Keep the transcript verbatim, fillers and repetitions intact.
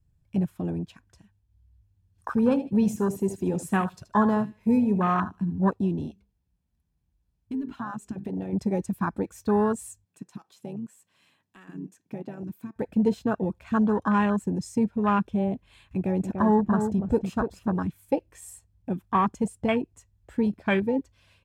in a following chapter. Create resources for yourself to honour who you are and what you need. In the past, I've been known to go to fabric stores to touch things and go down the fabric conditioner or candle aisles in the supermarket and go into old musty bookshops for my fix of Artist Date pre-COVID